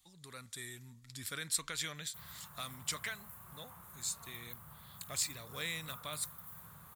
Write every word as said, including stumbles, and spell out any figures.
durante diferentes ocasiones a Michoacán, ¿no? Este, a Sirahuén, a Pátzcuaro,